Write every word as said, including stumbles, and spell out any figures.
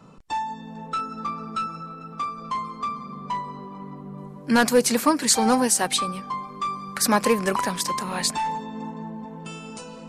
На твой телефон пришло новое сообщение. Посмотри, вдруг там что-то важное.